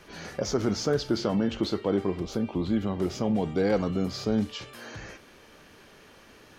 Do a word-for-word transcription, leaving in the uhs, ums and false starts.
Essa versão especialmente que eu separei para você, inclusive, é uma versão moderna, dançante,